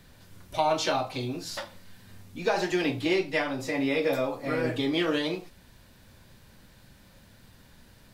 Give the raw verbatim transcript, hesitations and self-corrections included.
Pawn Shop Kings. You guys are doing a gig down in San Diego, and right. gave me a ring.